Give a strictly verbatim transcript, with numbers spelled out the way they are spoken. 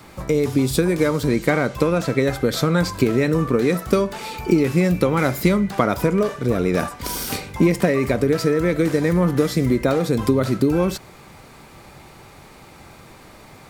Episodio que vamos a dedicar a todas aquellas personas que idean un proyecto y deciden tomar acción para hacerlo realidad. Y esta dedicatoria se debe a que hoy tenemos dos invitados en Tubas y Tubos.